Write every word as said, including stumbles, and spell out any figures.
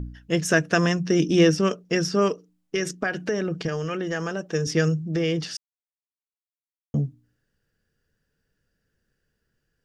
Exactamente, y eso, eso es parte de lo que a uno le llama la atención de ellos.